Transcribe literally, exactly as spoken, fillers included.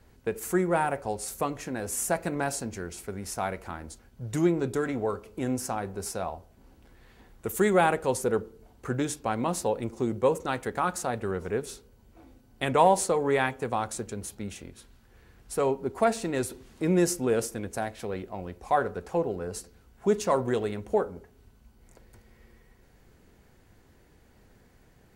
that free radicals function as second messengers for these cytokines, doing the dirty work inside the cell. The free radicals that are produced by muscle include both nitric oxide derivatives and also reactive oxygen species. So the question is, in this list, and it's actually only part of the total list, which are really important?